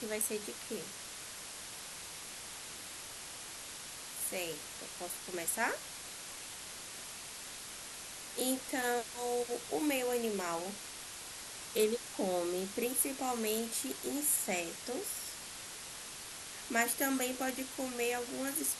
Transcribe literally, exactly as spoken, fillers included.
que vai ser de quê? Certo, posso começar? Então, o meu animal, ele come principalmente insetos, mas também pode comer algumas espécies